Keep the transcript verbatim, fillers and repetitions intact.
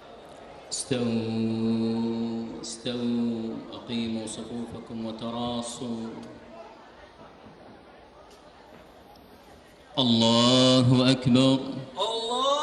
استووا استووا أقيموا صفوفكم وتراصوا. الله أكبر. الله